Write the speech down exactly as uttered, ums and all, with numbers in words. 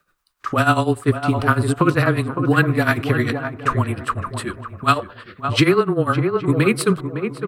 twelve, fifteen times, as opposed to having one guy carry it twenty to twenty-two. Well, Jaylen Warren, who made some, who made some